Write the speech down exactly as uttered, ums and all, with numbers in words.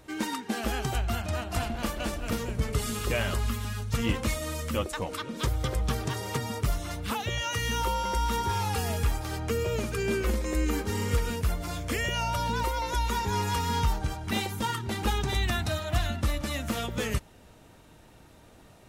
down beat dot com.